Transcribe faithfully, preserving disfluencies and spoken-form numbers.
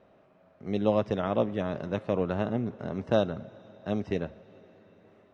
من لغة العرب ذكروا لها أمثالا أمثلة